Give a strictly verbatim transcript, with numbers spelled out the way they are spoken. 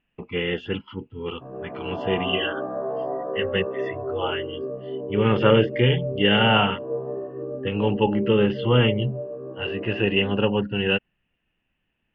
que es el futuro, de cómo sería en veinticinco años. Y bueno, ¿sabes qué? Ya tengo un poquito de sueño, así que sería en otra oportunidad.